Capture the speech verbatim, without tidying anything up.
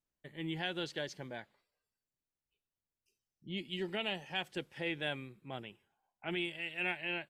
and you have those guys come back, you, you're going to have to pay them money. I mean, and I, and I,